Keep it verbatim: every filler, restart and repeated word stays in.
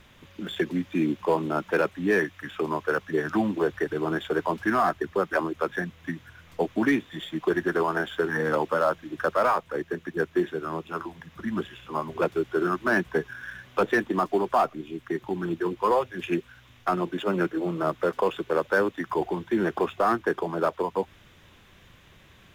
seguiti con terapie che sono terapie lunghe che devono essere continuate. Poi abbiamo i pazienti oculistici, quelli che devono essere operati di cataratta, i tempi di attesa erano già lunghi prima, si sono allungati ulteriormente, pazienti maculopatici che come gli oncologici hanno bisogno di un percorso terapeutico continuo e costante come da protocollo